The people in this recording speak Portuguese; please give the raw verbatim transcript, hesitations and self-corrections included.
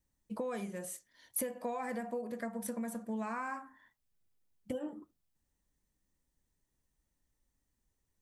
coisas. Você corre, daqui a pouco, daqui a pouco você começa a pular. Tem,